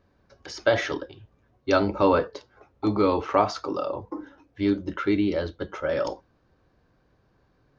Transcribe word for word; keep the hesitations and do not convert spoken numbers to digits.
Especially, young poet Ugo Foscolo viewed the treaty as betrayal.